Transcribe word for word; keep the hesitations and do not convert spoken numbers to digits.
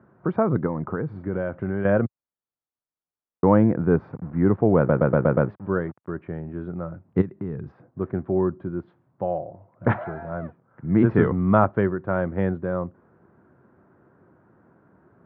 First, how's it going, Chris? Good afternoon, Adam. Enjoying this beautiful weather. Break for a change, is it not? It is. Looking forward to this fall, actually. I'm, Me this too. This is my favorite time, hands down.